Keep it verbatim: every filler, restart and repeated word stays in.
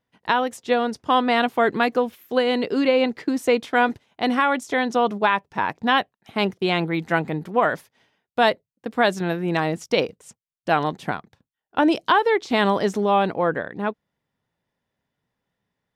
Alex Jones, Paul Manafort, Michael Flynn, Uday and Qusay Trump, and Howard Stern's old whack pack. Not Hank the Angry Drunken Dwarf, but the President of the United States, Donald Trump. On the other channel is Law and Order. Now,